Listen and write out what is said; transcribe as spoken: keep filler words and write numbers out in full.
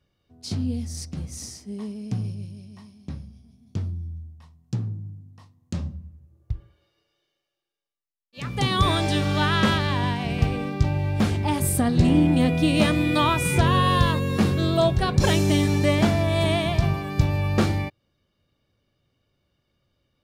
te esquecer. E até onde vai essa linha que é nossa, louca pra entender?